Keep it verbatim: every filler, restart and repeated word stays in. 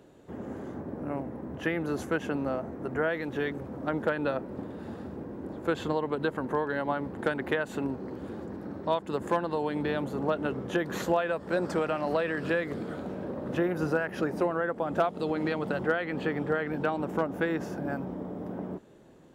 You know, James is fishing the, the dragon jig. I'm kind of fishing a little bit different program. I'm kind of casting off to the front of the wing dams and letting the jig slide up into it on a lighter jig. James is actually throwing right up on top of the wing dam with that dragon jig and dragging it down the front face. And